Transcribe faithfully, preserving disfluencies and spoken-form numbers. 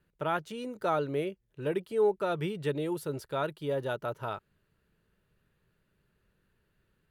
प्राचीन काल में, लड़कियों का भी जनेऊ संस्कार किया जाता था.